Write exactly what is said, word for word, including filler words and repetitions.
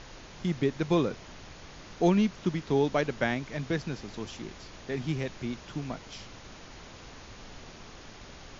He bit the bullet, only to be told by the bank and business associates that he had paid too much.